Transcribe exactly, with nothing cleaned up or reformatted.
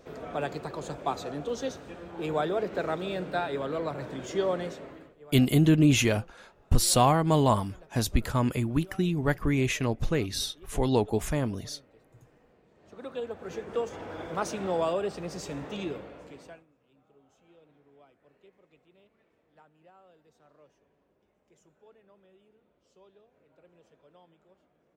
para que estas cosas pasen. Entonces, evaluar esta herramienta, evaluar las restricciones. In Indonesia, Pasar Malam has become a weekly recreational place for local families. Yo creo que hay los proyectos más innovadores en ese sentido que se han introducido en Uruguay. ¿Por qué? Porque tiene la mirada del desarrollo, que supone no medir solo en términos económicos,